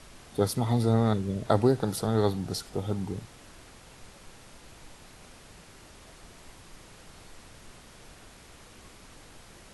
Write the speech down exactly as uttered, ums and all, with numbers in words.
كنت اسمع حمزة أنا يعني أبويا كان بيسمعني غصب بس كنت بحبه يعني.